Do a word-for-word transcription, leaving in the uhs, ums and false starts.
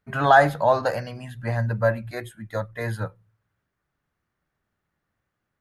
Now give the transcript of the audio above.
Neutralize all the enemies behind the barricades with your taser.